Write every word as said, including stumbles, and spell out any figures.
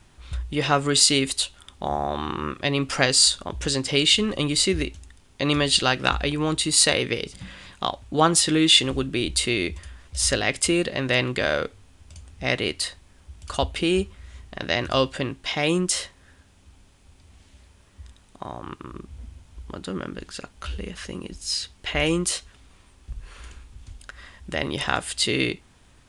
you have received um, an Impress uh, presentation, and you see the an image like that, and you want to save it. Uh, one solution would be to select it and then go edit, copy, and then open Paint. Um, I don't remember exactly, I think it's Paint. Then you have to